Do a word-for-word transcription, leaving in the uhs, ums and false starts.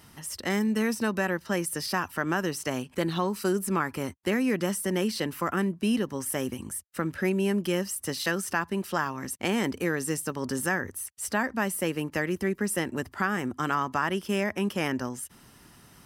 And there's no better place to shop for Mother's Day than Whole Foods Market. They're your destination for unbeatable savings, from premium gifts to show-stopping flowers and irresistible desserts. Start by saving thirty-three percent with Prime on all body care and candles.